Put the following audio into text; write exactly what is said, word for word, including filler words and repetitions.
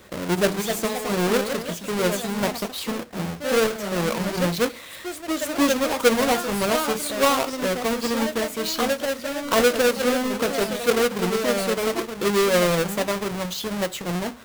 Les aboutissants et autres, puisque sinon l'absorption peut être endommagée. Ce que je vous recommande à ce moment-là, c'est soit euh, quand vous les mettez à sécher, à l'occasion, quand il y a du soleil, vous les mettez au soleil et euh, ça va reblanchir naturellement.